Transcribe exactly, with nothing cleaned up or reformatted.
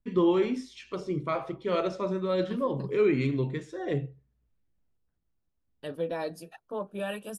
dois, tipo assim, fa- fiquei horas fazendo ela de novo. Eu ia enlouquecer. É verdade. Pô, pior é que